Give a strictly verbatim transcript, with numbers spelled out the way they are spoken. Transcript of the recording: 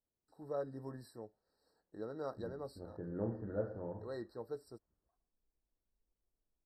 coup va l'évolution. Il y a même un, il y a même un, C'est une longue simulation. Hein. Ouais, et puis en fait, ça